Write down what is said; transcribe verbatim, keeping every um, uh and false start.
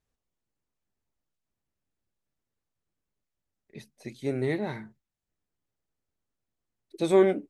Este, ¿quién era? Estos son